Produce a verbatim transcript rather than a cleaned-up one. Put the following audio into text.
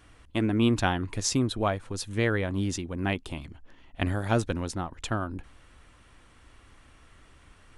In the meantime, Kasim's wife was very uneasy when night came, and her husband was not returned.